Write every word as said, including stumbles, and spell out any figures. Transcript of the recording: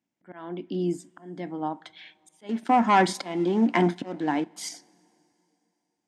Ground is undeveloped, save for hard standing and floodlights.